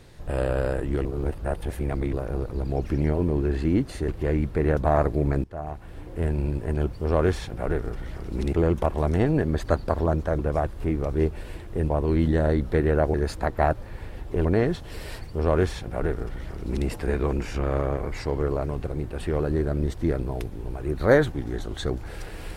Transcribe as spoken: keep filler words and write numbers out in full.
Eh, jo vaig definir la, la, la meva opinió, el meu desig, que ahir Pere va argumentar en, en el, aleshores, a veure, el ministre del Parlament, hem estat parlant del debat que hi va haver en Salvador Illa i Pere Aragonès destacat el Onès, aleshores, a veure, el ministre doncs, sobre la no tramitació de la llei d'amnistia no, no m'ha dit res, vull dir, és el seu